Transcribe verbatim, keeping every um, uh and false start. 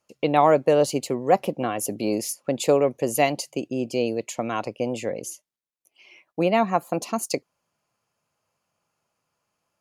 in our ability to recognize abuse when children present to the E D with traumatic injuries. We now have fantastic